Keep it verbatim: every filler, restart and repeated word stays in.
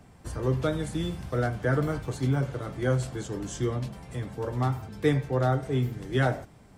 Salud Dynasty plantear unas posibles alternativas de solución en forma temporal e inmediata.